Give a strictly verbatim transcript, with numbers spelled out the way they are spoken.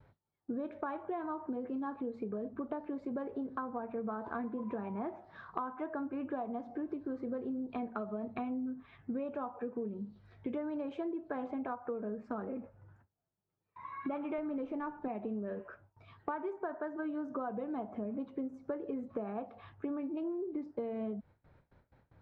Wet five grams of milk in a crucible. Put a crucible in a water bath until dryness. After complete dryness, put the crucible in an oven and wait after cooling. Determination the percent of total solid. Then determination of fat in milk. For this purpose, we use Gorber method, which principle is that fermenting this, uh,